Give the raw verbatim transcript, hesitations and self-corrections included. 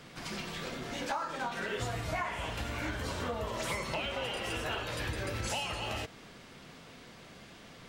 Keep talking on it. Yes. Survival.